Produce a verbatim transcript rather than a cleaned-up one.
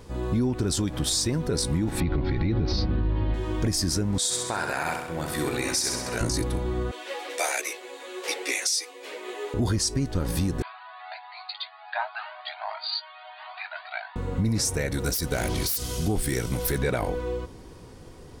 e outras oitocentas mil ficam feridas? Precisamos parar com a violência no trânsito. Pare e pense. O respeito à vida depende de cada um de nós. Denatran. Ministério das Cidades. Governo Federal.